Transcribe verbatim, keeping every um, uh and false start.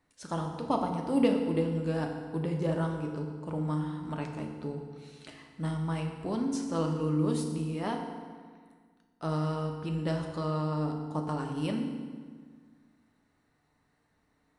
Sekarang tuh papanya tuh udah udah nggak udah jarang gitu ke rumah mereka itu. Nah Mai pun setelah lulus dia uh, pindah ke kota lain.